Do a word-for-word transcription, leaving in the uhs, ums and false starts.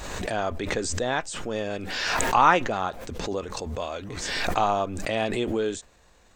uh, because that's when I got the political bug, um, and it was